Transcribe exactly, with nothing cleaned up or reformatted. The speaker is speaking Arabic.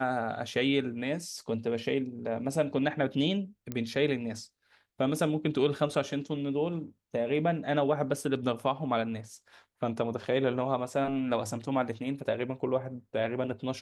اشيل ناس، كنت بشيل مثلا، كنا احنا اتنين بنشيل الناس، فمثلا ممكن تقول خمسة وعشرين طن دول تقريبا انا وواحد بس اللي بنرفعهم على الناس. فانت متخيل اللي هو مثلا لو قسمتهم على الاثنين فتقريبا كل واحد تقريبا اتناشر